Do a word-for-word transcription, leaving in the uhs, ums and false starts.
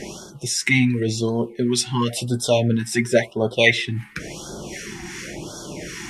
the skiing resort, it was hard to determine its exact location.